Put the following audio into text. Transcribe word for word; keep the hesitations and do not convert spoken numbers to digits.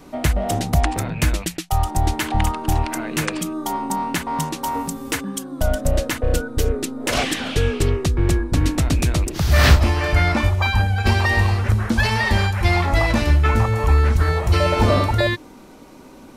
Uh, no. Uh, yes. What? Uh, no.